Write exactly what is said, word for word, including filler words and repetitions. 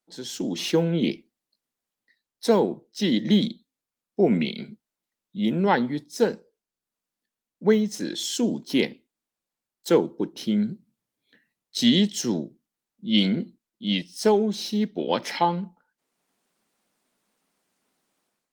之束凶也。纣既立不明，淫乱于政，微子数谏，纣不听。及主淫以周西伯昌，